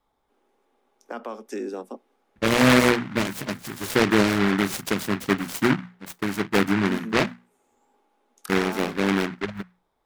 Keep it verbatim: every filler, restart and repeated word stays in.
À part tes enfants? Euh, ben, je sors de, de situation très difficile parce que j'ai perdu mon emploi. Et j'avais un emploi